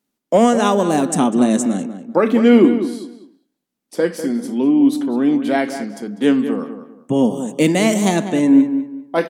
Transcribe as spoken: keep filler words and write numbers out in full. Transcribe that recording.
on our laptop last night. Breaking news. Texans lose Kareem Jackson to Denver. Boy, and that happened like